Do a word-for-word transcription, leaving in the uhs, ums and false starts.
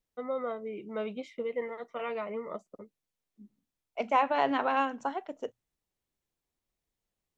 هما ما, بي... ما بيجيش في بالي ان انا اتفرج عليهم اصلا. انت عارفه انا بقى انصحك